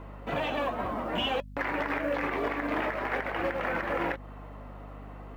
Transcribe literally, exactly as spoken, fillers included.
Prego, via.